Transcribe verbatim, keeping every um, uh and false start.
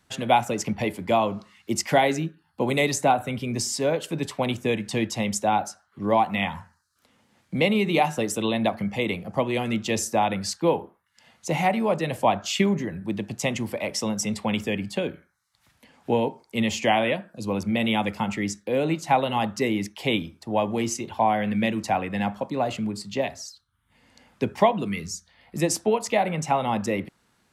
of athletes can compete for gold. It's crazy, but we need to start thinking the search for the twenty thirty-two team starts right now. Many of the athletes that will end up competing are probably only just starting school. So how do you identify children with the potential for excellence in twenty thirty-two? Well, in Australia, as well as many other countries, early talent I D is key to why we sit higher in the medal tally than our population would suggest. The problem is, is that sports scouting and talent I D